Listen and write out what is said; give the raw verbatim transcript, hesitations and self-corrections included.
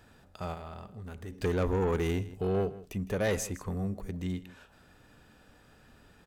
uh, un addetto ai lavori o ti interessi comunque di